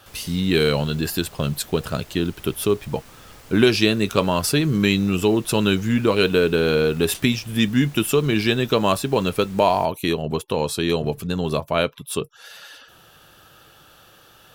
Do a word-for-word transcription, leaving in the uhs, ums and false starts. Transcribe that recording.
Puis euh, on a décidé de se prendre un petit coin tranquille, puis tout ça. Puis bon, le G N est commencé, mais nous autres, on a vu le, le, le, le speech du début, puis tout ça, mais le G N est commencé, puis on a fait, bah, ok, on va se tasser, on va finir nos affaires, puis tout ça.